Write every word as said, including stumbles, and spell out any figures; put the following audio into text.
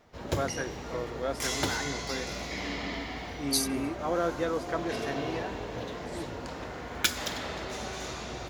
Fue hace, fue hace un año, fue. Y sí. Ahora ya los cambios tenía.